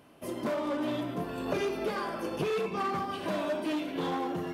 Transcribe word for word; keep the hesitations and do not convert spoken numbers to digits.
We've got to keep on.